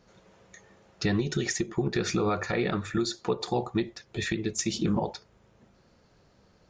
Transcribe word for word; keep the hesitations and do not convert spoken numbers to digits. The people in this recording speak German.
Der niedrigste Punkt der Slowakei am Fluss Bodrog mit befindet sich im Ort.